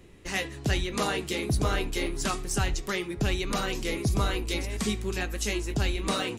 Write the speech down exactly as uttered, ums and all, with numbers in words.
head, playing mind games, mind games up inside your brain. We playing mind games, mind games. People never change, they playing mind games.